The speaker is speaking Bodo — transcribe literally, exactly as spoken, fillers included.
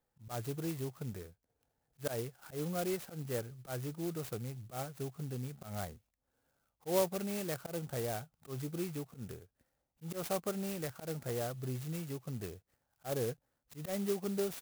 बाजिब्रै जौखोन्दो, जाय हायुंआरि सानजेर बाजिगु दशमिक बा जौखोन्दोनि बाङाइ। हौवाफोरनि लेखा रोंथाया दजिब्रै जौखोन्दो, हिनजावसाफोरनि लेखा रोंथाया ब्रैजिनै जौखोन्दो आरो जिदाइन जौखोन्दो